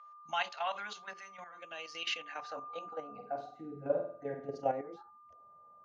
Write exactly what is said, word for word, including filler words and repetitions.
Might others within your organization have some inkling as to the, their desires?